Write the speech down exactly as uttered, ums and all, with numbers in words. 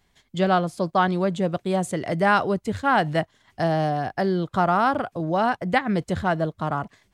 جلالة السلطان يوجه بقياس الأداء واتخاذ القرار ودعم اتخاذ القرار.